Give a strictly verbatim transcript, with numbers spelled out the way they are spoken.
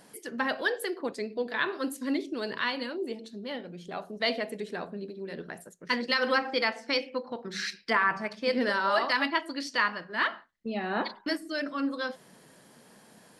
Bei uns im Coaching-Programm, und zwar nicht nur in einem, sie hat schon mehrere durchlaufen. Welche hat sie durchlaufen, liebe Julia, du weißt das bestimmt. Also ich glaube, du hast dir das Facebook-Gruppen-Starter-Kit genau. geholt. Damit hast du gestartet, ne? Ja. Dann bist du in unsere